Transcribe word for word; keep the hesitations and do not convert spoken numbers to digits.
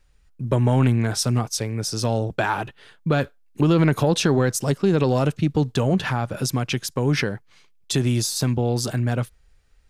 bemoaning this. I'm not saying this is all bad, but we live in a culture where it's likely that a lot of people don't have as much exposure to these symbols and metaphors